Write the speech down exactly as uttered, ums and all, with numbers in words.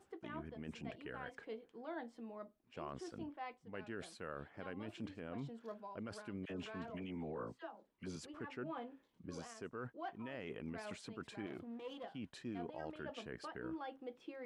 that you had mentioned to Garrick could learn some more Johnson. Facts about My dear them. sir, had now, I mentioned him, I must have mentioned many more. So, Missus Pritchard, Missus Sibber, nay, and Mister Sibber too. He too altered Shakespeare. Like material